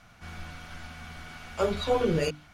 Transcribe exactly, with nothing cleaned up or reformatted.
Uncommonly